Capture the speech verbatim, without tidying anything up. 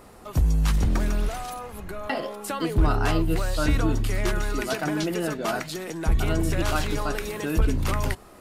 This is my aim just so good, seriously, like a minute ago, I only hit like, like thirty.